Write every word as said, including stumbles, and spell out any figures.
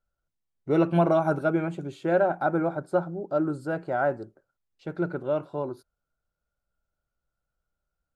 بيقول لك مره واحد غبي ماشي في الشارع، قابل واحد صاحبه قال له ازيك يا عادل، شكلك اتغير خالص.